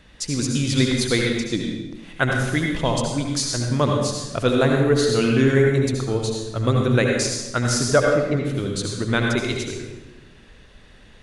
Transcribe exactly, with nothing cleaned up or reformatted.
he was easily persuaded to do, and the three past weeks and months of a languorous and alluring intercourse among the lakes and the seductive influence of romantic Italy